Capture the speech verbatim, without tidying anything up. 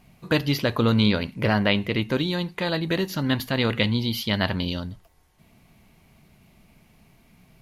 Perdis la koloniojn, grandajn teritoriojn kaj la liberecon memstare organizi sian armeon.